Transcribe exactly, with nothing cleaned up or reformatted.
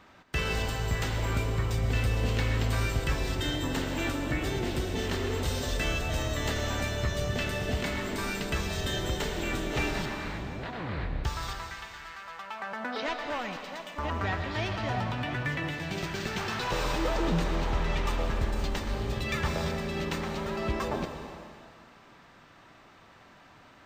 Checkpoint. Congratulations.